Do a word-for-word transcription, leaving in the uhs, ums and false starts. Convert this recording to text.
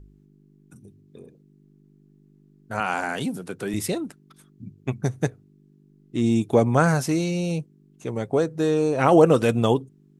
Ay, no te estoy diciendo. Y cuál más así que me acuerde. Ah, bueno, Death Note.